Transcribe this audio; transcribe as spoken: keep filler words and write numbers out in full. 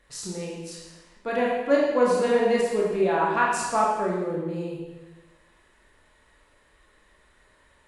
mates. But if Flint was living, this would be a hot spot for you and me.